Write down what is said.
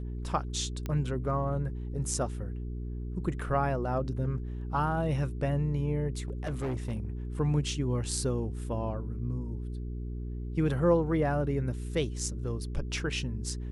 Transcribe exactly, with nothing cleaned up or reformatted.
touched, undergone, and suffered, who could cry aloud to them, "I have been near to everything from which you are so far removed." He would hurl reality in the face of those patricians